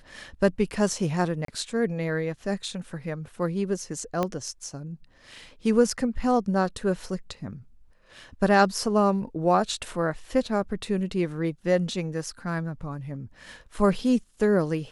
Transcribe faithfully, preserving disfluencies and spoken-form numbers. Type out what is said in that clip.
but because he had an extraordinary affection for him, for he was his eldest son, he was compelled not to afflict him. But Absalom watched for a fit opportunity of revenging this crime upon him, for he thoroughly